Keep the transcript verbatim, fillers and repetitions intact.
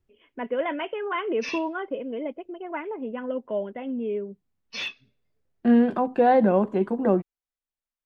Mà kiểu là mấy cái quán địa phương á thì em nghĩ là chắc mấy cái quán đó thì dân local người ta ăn nhiều. Ừ, ok, được, chị cũng được.